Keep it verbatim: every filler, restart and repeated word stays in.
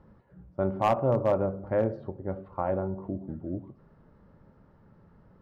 Sein Vater war der Prähistoriker Freilang Kuchenbuch.